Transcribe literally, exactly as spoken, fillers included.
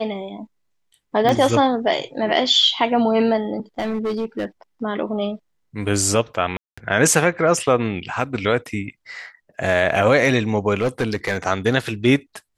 هنا يعني. فدلوقتي بالظبط. اصلا ما بق- ما بقاش حاجة مهمة ان انت تعمل فيديو كليب مع الأغنية. بالظبط عم. انا لسه فاكر اصلا لحد دلوقتي، آه، اوائل الموبايلات اللي كانت عندنا في البيت